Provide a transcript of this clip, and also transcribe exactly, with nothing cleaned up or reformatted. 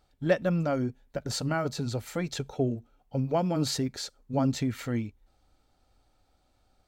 Let them know that the Samaritans are free to call on one one six, one two three.